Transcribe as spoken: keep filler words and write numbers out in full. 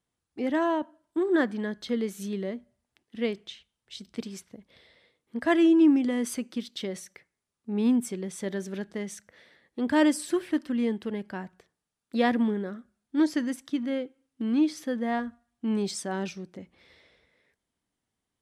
Era una din acele zile reci și triste, în care inimile se chircesc, mințile se răzvrătesc, în care sufletul e întunecat, iar mâna nu se deschide nici să dea, nici să ajute.